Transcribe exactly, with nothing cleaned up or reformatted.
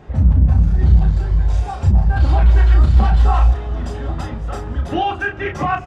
Wo sind die Pass?